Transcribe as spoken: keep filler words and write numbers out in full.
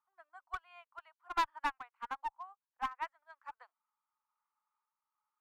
नोंनो गले गले फोरमान होनांबाय थानांगौखौ रागा जोंनो ओंखारदों।